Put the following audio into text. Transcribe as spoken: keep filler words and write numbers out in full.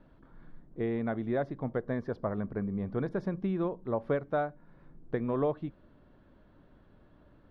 en habilidades y competencias para el emprendimiento. En este sentido, la oferta tecnológica